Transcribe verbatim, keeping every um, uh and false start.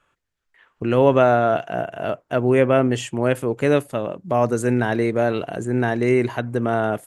واللي هو بقى أ- أ- ابويا بقى مش موافق وكده، فبقعد ازن عليه بقى ازن عليه لحد ما